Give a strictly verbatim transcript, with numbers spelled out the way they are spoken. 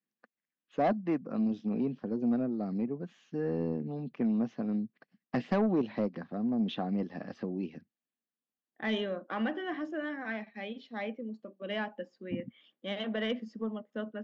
ساعات بيبقى مزنوقين فلازم انا اللي اعمله، بس آه، ممكن مثلا اسوي الحاجة، فاهمة؟ مش اعملها، اسويها. ايوه، عامه انا حاسه ان انا هعيش حياتي المستقبليه على التسويه. يعني أنا بلاقي في السوبر ماركتات